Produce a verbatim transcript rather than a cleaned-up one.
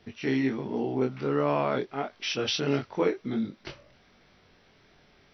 achievable with the right access and equipment.